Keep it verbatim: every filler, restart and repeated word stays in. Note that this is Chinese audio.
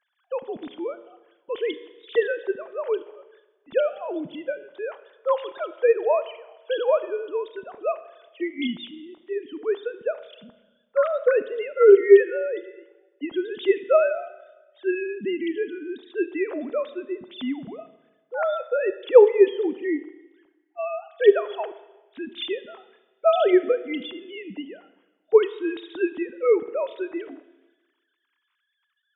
都做不出来。不对，现在是长上位置，比较毫无忌惮的这样，让我们看费德瓦里啊，费德瓦里的时候市场上去预期联储会升降息，那在今年二月呢，也就是现在啊，是利率就是 四点五 到 四点七五 了。那在就业数据啊非常好之前啊，大家原本预期年底啊会是 四点二五 到 四点五。